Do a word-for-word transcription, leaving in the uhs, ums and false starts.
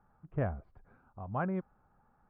Cast. Uh, my name